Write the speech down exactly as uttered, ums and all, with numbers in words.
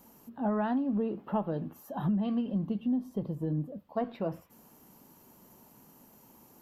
Arani Province are mainly indigenous citizens of Quechua.